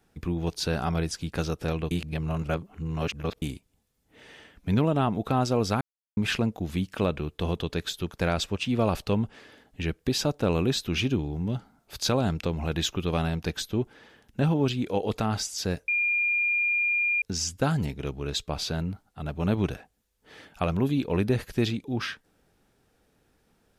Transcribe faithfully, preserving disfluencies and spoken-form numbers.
průvodce, americký kazatel doktor Gemnon Množdlotý. Minule nám ukázal základní myšlenku výkladu tohoto textu, která spočívala v tom, že pisatel listu Židům v celém tomhle diskutovaném textu nehovoří o otázce, zda někdo bude spasen, anebo nebude, ale mluví o lidech, kteří už